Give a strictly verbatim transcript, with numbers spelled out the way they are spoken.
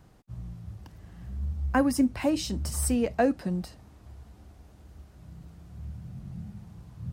I was impatient to see it opened.